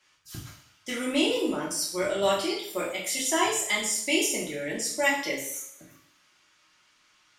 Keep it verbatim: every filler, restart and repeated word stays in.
The remaining months were allotted for exercise and space endurance practice.